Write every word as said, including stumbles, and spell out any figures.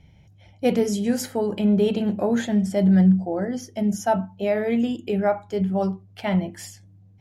It is useful in dating ocean sediment cores and sub-aerially erupted volcanics.